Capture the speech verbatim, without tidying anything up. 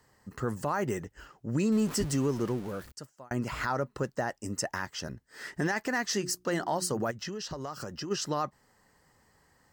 provided, we need to do a little work to find how to put that into action. And that can actually explain also why Jewish halacha, Jewish law,